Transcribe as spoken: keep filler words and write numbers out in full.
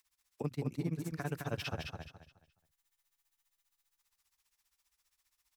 Und in ihm ist keine Falschheit.